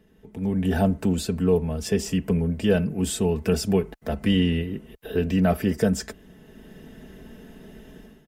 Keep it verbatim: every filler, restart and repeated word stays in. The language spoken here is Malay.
pengundi hantu sebelum sesi pengundian usul tersebut, tapi dinafikan